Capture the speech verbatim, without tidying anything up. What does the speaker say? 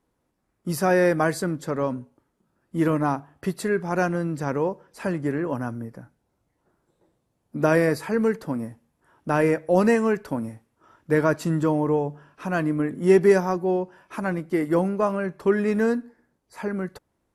이사야의 말씀처럼 일어나 빛을 발하는 자로 살기를 원합니다. 나의 삶을 통해, 나의 언행을 통해 내가 진정으로 하나님을 예배하고 하나님께 영광을 돌리는 삶을 통해